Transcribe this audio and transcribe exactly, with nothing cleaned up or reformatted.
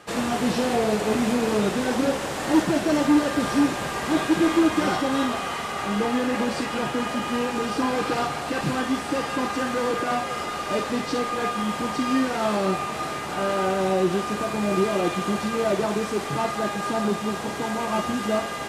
On a déjà au niveau de la deux, on pète à la boulette aussi, un petit peu plus de casse quand même. Ils l'ont mieux négocié que leur coéquipier, mais ils sont en retard, quatre-vingt-dix-sept centièmes de retard, avec les Tchèques là qui continuent à, à je sais pas comment dire, là, qui continuent à garder cette trace là qui semble pourtant moins rapide là.